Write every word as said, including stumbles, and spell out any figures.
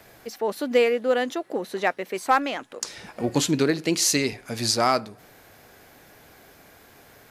Esforço dele durante o curso de aperfeiçoamento. O consumidor ele tem que ser avisado